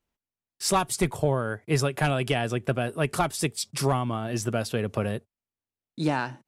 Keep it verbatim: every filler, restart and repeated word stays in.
slapstick horror is like kind of like, yeah, it's like the best, like slapstick drama is the best way to put it. Yeah.